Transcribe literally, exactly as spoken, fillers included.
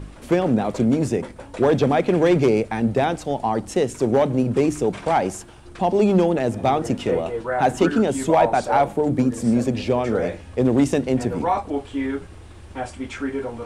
Film now to music, where Jamaican reggae and dancehall artist Rodney Basil Price, popularly known as Bounty Killer, has taken a swipe at Afrobeats music genre in a recent interview. And the Rockwell cube has to be treated a little